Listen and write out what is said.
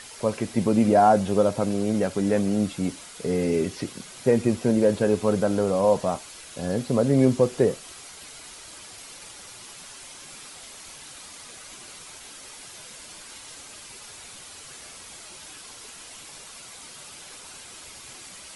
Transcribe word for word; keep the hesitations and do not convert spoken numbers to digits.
qualche tipo di viaggio con la famiglia, con gli amici, e se, se hai intenzione di viaggiare fuori dall'Europa, eh, insomma dimmi un po' te.